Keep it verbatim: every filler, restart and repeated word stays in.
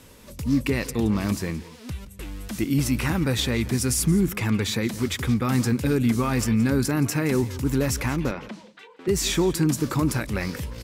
You get all mountain. The easy camber shape is a smooth camber shape which combines an early rise in nose and tail with less camber. This shortens the contact length